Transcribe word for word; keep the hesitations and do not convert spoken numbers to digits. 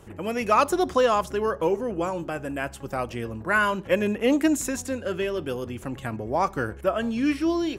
And when they got to the playoffs, they were overwhelmed by the Nets without Jaylen Brown and an inconsistent availability from Kemba Walker. The unusually